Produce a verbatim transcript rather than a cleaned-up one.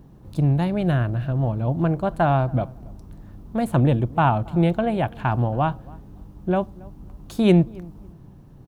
กินได้ไม่นานนะคะหมอแล้วมันก็จะแบบไม่สำเร็จหรือเปล่าทีนี้ก็เลยอยากถามหมอว่าแล้วคีน